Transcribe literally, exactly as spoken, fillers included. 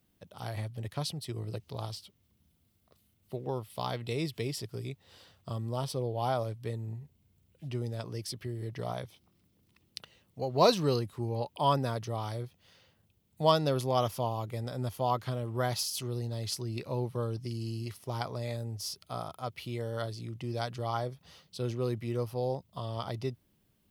I have been accustomed to over like the last four or five days, basically. Um, last little while, I've been doing that Lake Superior drive. What was really cool on that drive, one, there was a lot of fog, and, and the fog kind of rests really nicely over the flatlands uh, up here as you do that drive. So it was really beautiful. Uh, I did